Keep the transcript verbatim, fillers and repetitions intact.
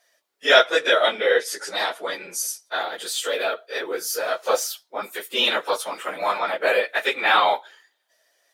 Yeah, I played their under six and a half wins, uh, just straight up. It was uh, plus one fifteen or plus one twenty-one when I bet it. I think now